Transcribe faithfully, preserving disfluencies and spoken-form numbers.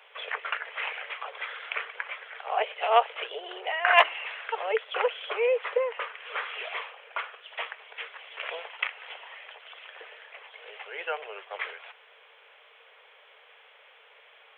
Åh, så fina. Oj, så söta. Bry dem, når du kommer ud.